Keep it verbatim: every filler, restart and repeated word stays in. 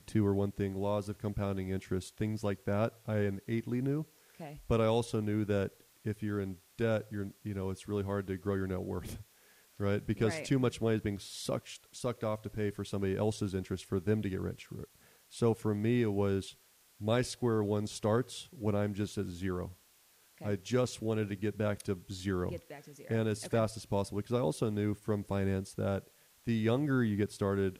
two or one thing, laws of compounding interest, things like that. I innately knew. Okay. But I also knew that if you're in debt, you're you know it's really hard to grow your net worth, right? Because right. too much money is being sucked sucked off to pay for somebody else's interest for them to get rich. So for me, it was my square one starts when I'm just at zero. Okay. I just wanted to get back to zero. Get back to zero. And as okay. fast as possible. Because I also knew from finance that the younger you get started,